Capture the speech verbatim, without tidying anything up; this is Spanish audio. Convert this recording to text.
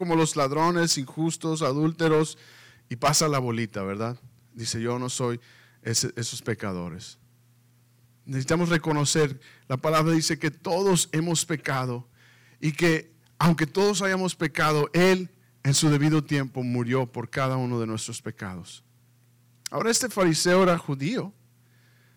como los ladrones, injustos, adúlteros, y pasa la bolita, ¿verdad? Dice, yo no soy ese, esos pecadores. Necesitamos reconocer, la palabra dice que todos hemos pecado y que aunque todos hayamos pecado, Él en su debido tiempo murió por cada uno de nuestros pecados. Ahora este fariseo era judío,